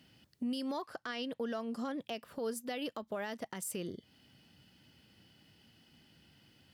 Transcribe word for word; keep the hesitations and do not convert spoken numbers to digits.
নিমখ আইন উলংঘন এক ফৌজদাৰী অপৰাধ আছিল।